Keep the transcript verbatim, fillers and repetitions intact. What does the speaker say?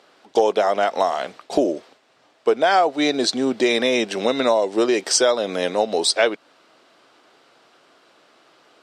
go down that line. Cool. But now we're in this new day and age, and women are really excelling in almost everything.